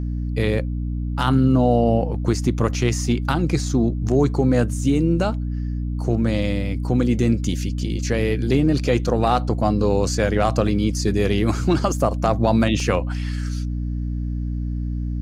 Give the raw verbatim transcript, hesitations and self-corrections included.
eh, hanno questi processi anche su voi come azienda, come, come li identifichi? Cioè l'Enel che hai trovato quando sei arrivato all'inizio ed eri una startup one man show,